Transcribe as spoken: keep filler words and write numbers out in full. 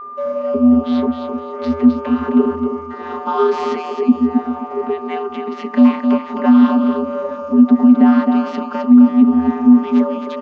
Assim, pneu de bicicleta furado, muito cuidado em seu caminho, mas eu hei de